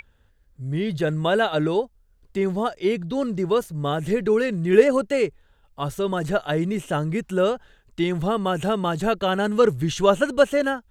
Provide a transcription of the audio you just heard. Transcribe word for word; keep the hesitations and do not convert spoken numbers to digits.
मी जन्माला आलो तेव्हा एक दोन दिवस माझे डोळे निळे होते असं माझ्या आईनी सांगितलं तेव्हा माझा माझ्या कानांवर विश्वासच बसेना.